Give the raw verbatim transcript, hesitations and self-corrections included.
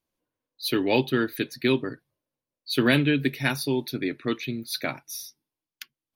Sir Walter Fitzgilbert surrendered the castle to the approaching Scots.